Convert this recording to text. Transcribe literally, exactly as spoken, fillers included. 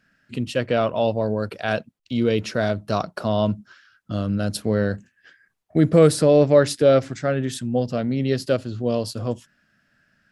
You can check out all of our work at u a trav dot com. Um, that's where we post all of our stuff. We're trying to do some multimedia stuff as well. So hopefully